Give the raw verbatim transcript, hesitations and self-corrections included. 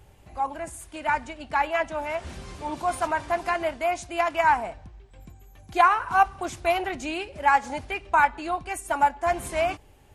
कांग्रेस की राज्य इकाइयां जो है उनको समर्थन का निर्देश दिया गया है। क्या अब पुष्पेंद्र जी राजनीतिक पार्टियों के समर्थन से